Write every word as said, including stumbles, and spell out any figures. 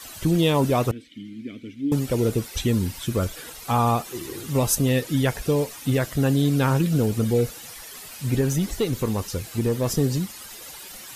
tůně a udělá to hezký, udělá to žvůlník a bude to příjemný, super. A vlastně jak to, jak na něj nahlídnout, nebo kde vzít ty informace, kde vlastně vzít